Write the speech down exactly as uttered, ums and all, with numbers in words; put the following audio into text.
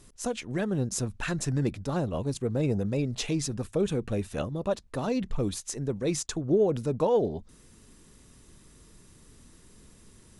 Such remnants of pantomimic dialogue as remain in the main chase of the photoplay film are but guideposts in the race toward the goal.